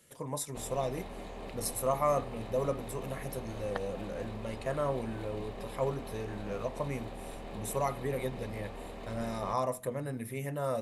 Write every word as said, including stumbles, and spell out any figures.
يدخل مصر بالسرعه دي. بس بصراحه الدوله بتزق ناحيه ال- ال- الميكنه وال- والتحول الرقمي بسرعه كبيره جدا يعني. انا اعرف كمان ان في هنا